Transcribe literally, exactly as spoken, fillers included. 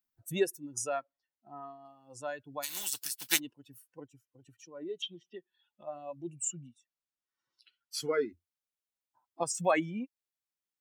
ответственных за, за эту войну, за преступления против, против, против человечности, будут судить. Свои. А свои